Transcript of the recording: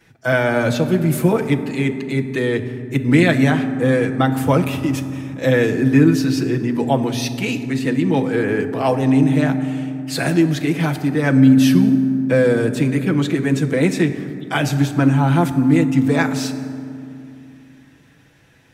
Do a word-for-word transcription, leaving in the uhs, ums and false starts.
Uh, så vil vi få et, et, et, et, et mere ja, uh, mangfoldigt uh, ledelsesniveau. Og måske, hvis jeg lige må uh, brage den ind her, så havde vi måske ikke haft det der MeToo-ting. Uh, det kan vi måske vende tilbage til. Altså hvis man har haft en mere divers